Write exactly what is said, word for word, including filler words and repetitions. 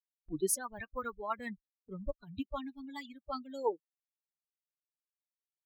புதுசா வரப்போற வார்டன் ரொம்ப கண்டிப்பானவங்களா இருப்பாங்களோ?